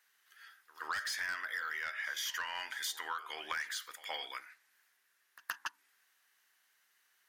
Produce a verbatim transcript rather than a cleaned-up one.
The Wrexham area has strong historical links with Poland.